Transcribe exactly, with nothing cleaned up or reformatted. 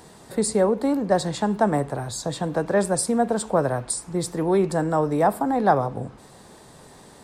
Superfície útil de seixanta metres, seixanta-tres decímetres quadrats, distribuïts en nou diàfana i lavabo.